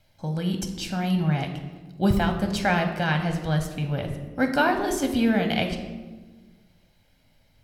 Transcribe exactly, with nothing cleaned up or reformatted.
Complete train wreck without the tribe God has blessed me with. Regardless if you're an ex-